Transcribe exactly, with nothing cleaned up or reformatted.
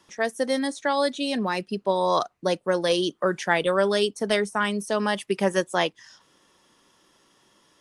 interested in astrology and why people like relate or try to relate to their sign so much, because it's like